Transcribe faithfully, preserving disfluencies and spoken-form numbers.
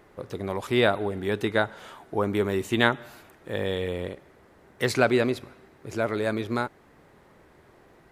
tecnología o en bioética o en biomedicina, eh, es la vida misma, es la realidad misma.